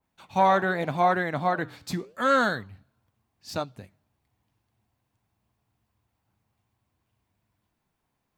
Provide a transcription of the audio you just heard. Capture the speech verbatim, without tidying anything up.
harder and harder and harder to earn something.